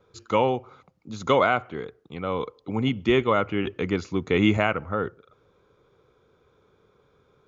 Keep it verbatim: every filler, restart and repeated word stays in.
just go, just go after it. You know, when he did go after it against Luque, he had him hurt.